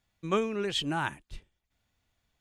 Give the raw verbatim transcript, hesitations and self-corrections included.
moonless night.